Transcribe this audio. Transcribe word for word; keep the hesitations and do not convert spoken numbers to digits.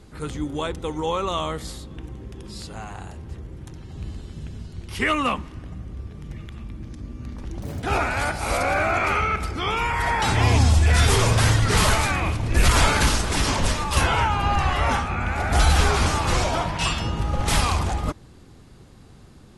Because you wiped the royal arse. Sad. Kill them!